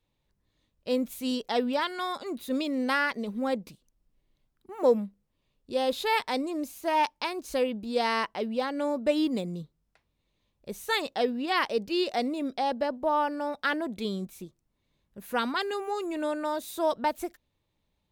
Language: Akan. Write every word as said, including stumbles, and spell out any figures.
enti awia no ntumi nna ne ho adi. Mmom, yɛhwɛ anim sɛ ɛnkyɛre biara awia no bɛyi n'ani. Ɛsiane awia a ɛdi anim ɛrebɛbɔ no ano den nti, mframa no mu nwunu no so bɛte.